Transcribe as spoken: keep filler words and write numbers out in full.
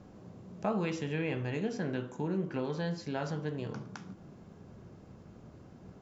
Parkway Surgery and Medical Centre Cooling Close and Silat Avenue